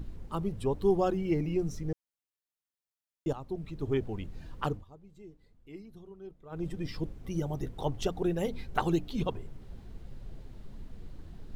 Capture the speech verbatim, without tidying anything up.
আমি যতবারই alien cinema আতঙ্কিত হয়ে পড়ি আর ভাবি যে এই ধরনের প্রাণী যদি সত্যি আমাদের কবজা করে নেয় তাহলে কি হবে।